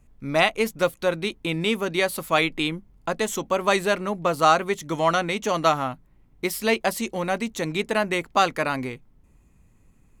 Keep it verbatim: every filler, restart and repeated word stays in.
ਮੈਂ ਇਸ ਦਫ਼ਤਰ ਦੀ ਇੰਨੀ ਵਧੀਆ ਸਫ਼ਾਈ ਟੀਮ ਅਤੇ ਸੁਪਰਵਾਈਜ਼ਰ ਨੂੰ ਬਾਜ਼ਾਰ ਵਿੱਚ ਗੁਆਉਣਾ ਨਹੀਂ ਚਾਹੁੰਦਾ ਹਾਂ, ਇਸ ਲਈ ਅਸੀਂ ਉਨ੍ਹਾਂ ਦੀ ਚੰਗੀ ਤਰ੍ਹਾਂ ਦੇਖਭਾਲ ਕਰਾਂਗੇ।